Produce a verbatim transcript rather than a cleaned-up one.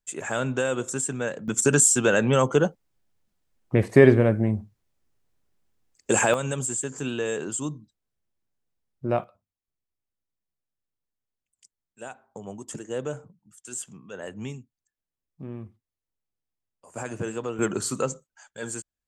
مش الحيوان ده بيفترس الم... بيفترس بني ادمين او كده؟ بيفترس بني ادمين. الحيوان ده من سلسله الاسود؟ لا. لا، وموجود في الغابه بيفترس بني ادمين. مم. هو في حاجه في الغابه غير الاسود اصلا؟ ما هي من سلسلة